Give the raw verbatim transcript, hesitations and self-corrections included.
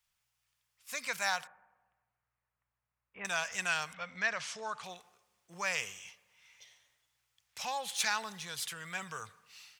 Think of that in a, in a metaphorical way. Paul's challenging us to remember